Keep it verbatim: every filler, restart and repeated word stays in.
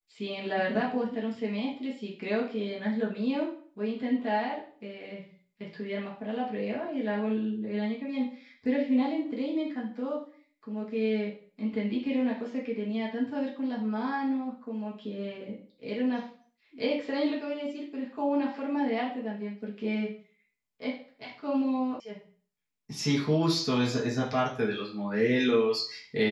Sí, la verdad puedo estar un semestre, si creo que no es lo mío, voy a intentar eh, estudiar más para la prueba y la hago el, el año que viene. Pero al final entré y me encantó, como que entendí que era una cosa que tenía tanto a ver con las manos, como que era una... Es extraño lo que voy a decir, pero es como una forma de arte también, porque es, es como... Sí, justo esa, esa parte de los modelos,